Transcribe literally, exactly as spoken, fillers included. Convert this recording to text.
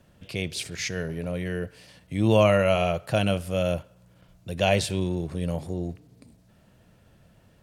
capes for sure. You know, you're you are uh, kind of uh, the guys who you know who